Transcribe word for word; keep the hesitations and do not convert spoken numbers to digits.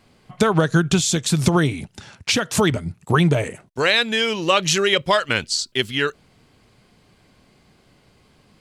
their record to six and three. Chuck Freeman, Green Bay. Brand new luxury apartments. If you're